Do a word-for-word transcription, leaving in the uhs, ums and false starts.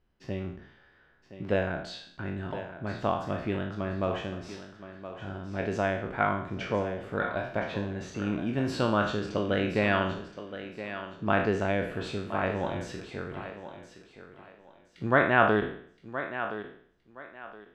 that I know, my thoughts, my feelings, my emotions, uh, my desire for power and control, for affection and esteem, even so much as to lay down my desire for survival and security. And right now, there, right now, there, right now, there.